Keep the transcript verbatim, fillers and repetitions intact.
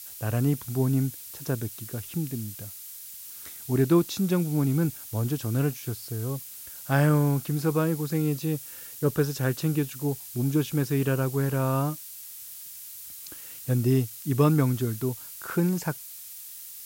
나란히 부모님 찾아뵙기가 힘듭니다. 올해도 친정 부모님은 먼저 전화를 주셨어요. 아유, 김서방이 고생이지. 옆에서 잘 챙겨주고 몸 조심해서 일하라고 해라. 연디, 이번 명절도 큰 사,